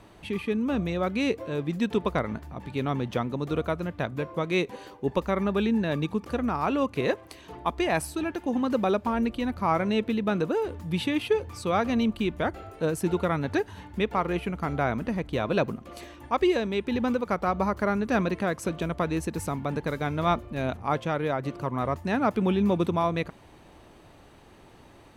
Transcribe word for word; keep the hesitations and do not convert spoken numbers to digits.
විශේෂයෙන්ම මේ වගේ විද්‍යුත් උපකරණ අපි කියනවා මේ ජංගම දුරකථන ටැබ්ලට් වගේ උපකරණ වලින් නිකුත් කරන ආලෝකය අපේ ඇස් වලට කොහොමද බලපාන්නේ කියන කාරණය පිළිබඳව විශේෂ සොයා ගැනීම කීපයක් සිදු කරන්නට මේ පර්යේෂණ කණ්ඩායමට හැකියාව ලැබුණා. අපි මේ පිළිබඳව කතා බහ කරන්නට ඇමරිකා එක්සත් ජනපදයේ සිට සම්බන්ධ කරගන්නවා ආචාර්ය අජිත් කරුණාරත්නයන්. අපි මුලින්ම ඔබතුමාව මේ